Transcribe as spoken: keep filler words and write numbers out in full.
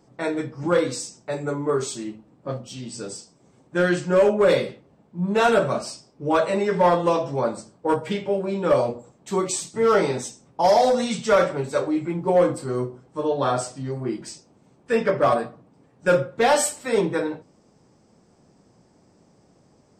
and the grace and the mercy of Jesus. There is no way, none of us want any of our loved ones or people we know to experience all these judgments that we've been going through for the last few weeks. Think about it. The best thing that an